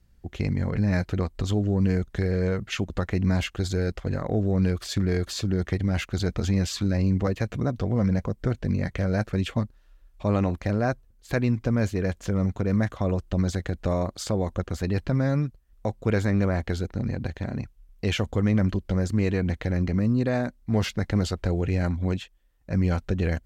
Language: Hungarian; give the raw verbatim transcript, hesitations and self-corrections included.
kémia, hogy lehet, hogy ott az óvónők súgtak egymás között, vagy a óvónők, szülők, szülők egymás között az én szüleim, vagy hát nem tudom, valaminek ott történnie kellett, vagy így hallanom kellett. Szerintem ezért egyszerűen, amikor én meghallottam ezeket a szavakat az egyetemen, akkor ez engem elkezdett érdekelni. És akkor még nem tudtam, ez miért érdekel engem ennyire. Most nekem ez a teóriám, hogy emiatt a gyerek